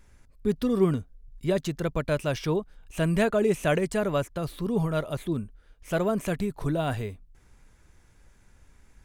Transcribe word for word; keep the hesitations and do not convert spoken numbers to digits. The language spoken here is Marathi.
पितृऋण या चित्रपटाचा शो संध्याकाळी साडेचार वाजता सुरू होणार असून सर्वांसाठी खुला आहे.